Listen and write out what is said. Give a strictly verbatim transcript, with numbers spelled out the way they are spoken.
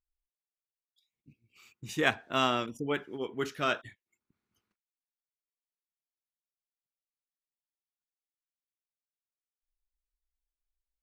Yeah. Um, so what, what which cut?